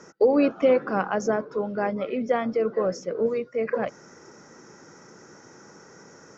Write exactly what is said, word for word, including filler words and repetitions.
Uwiteka azatunganya ibyanjye rwose Uwiteka